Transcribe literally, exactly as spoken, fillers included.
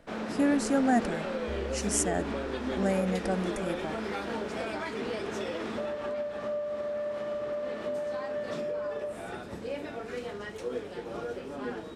"Here is your letter," she said, laying it on the table.